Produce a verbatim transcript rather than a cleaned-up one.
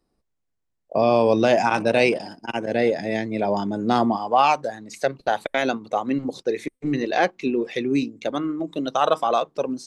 اه والله قاعدة رايقة، قاعدة رايقة يعني لو عملناها مع بعض هنستمتع فعلا بطعمين مختلفين من الأكل وحلوين كمان، ممكن نتعرف على أكتر من